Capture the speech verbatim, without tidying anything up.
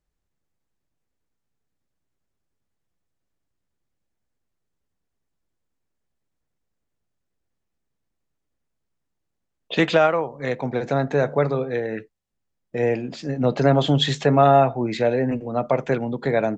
Sí, claro, eh, completamente de acuerdo. Eh, el- no tenemos un sistema judicial en ninguna parte del mundo que